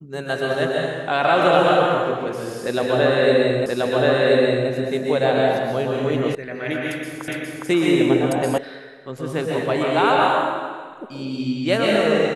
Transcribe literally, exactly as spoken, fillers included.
de nacional, agarrados de la mano, porque pues el amor de, el amor de ese tiempo era muy, muy, muy de la manita. Sí, de mano, de mano. Entonces el papá llegaba y ya no